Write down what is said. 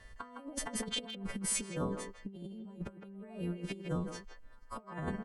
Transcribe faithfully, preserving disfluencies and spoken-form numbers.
I was as a gem concealed, me my burning ray revealed. Quran.